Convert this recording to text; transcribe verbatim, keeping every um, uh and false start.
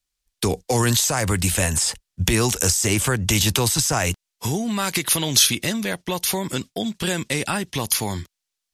Door Orange Cyber Defense. Build a safer digital society. Hoe maak ik van ons VMware-platform een on-prem A I-platform?